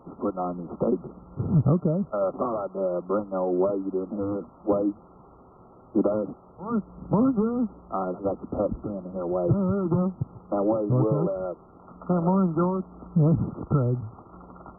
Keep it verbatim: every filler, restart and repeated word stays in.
putting on these stages. Okay. Uh, thought I'd uh, bring old Wade in here. Wade, you there? What? What, Joe? All right, I got your text in here, Wade. Oh, there you go. Now, Wade, we'll... Uh, Good morning, George. Yes, Craig.